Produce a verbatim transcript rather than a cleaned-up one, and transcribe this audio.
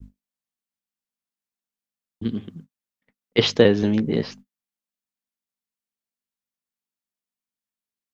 قشطة يا زميلي، قشطة.